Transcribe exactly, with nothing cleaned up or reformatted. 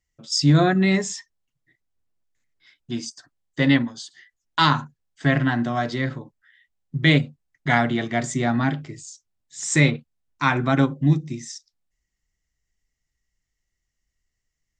Opciones. Listo. Tenemos A, Fernando Vallejo. B, Gabriel García Márquez. C, Álvaro Mutis.